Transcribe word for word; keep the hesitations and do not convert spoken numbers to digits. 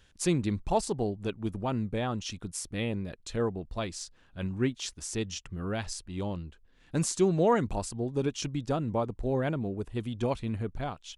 It seemed impossible that with one bound she could span that terrible place and reach the sedged morass beyond, and still more impossible that it should be done by the poor animal with Heavy Dot in her pouch,